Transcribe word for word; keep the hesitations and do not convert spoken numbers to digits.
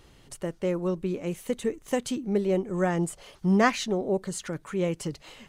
that there will be a thirty million rands national orchestra created